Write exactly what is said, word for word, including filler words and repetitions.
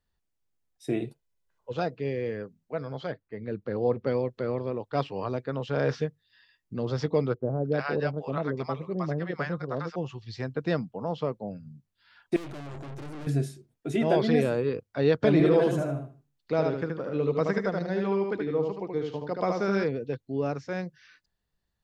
Sí, O sea que, bueno, no sé, que en el peor, peor, peor de los casos, ojalá que no sea ese. No sé si cuando estés allá ya, ya podrás podrás reclamar. Lo que reclamar. pasa es Lo que que me pasa es que imagino me que estás imagino que estás reservando con suficiente tiempo, ¿no? O sea, con... sí, como con tres meses. Pues sí, No, también sí, es, ahí, ahí es también es peligroso. pesado. Claro, Claro, es es que que el- lo que pasa es que también ahí lo veo peligroso porque son capaces de, de escudarse en